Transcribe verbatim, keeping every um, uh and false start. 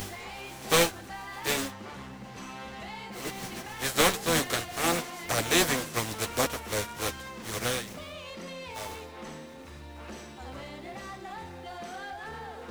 It's also you can earn a living from the butterflies that you're rearing.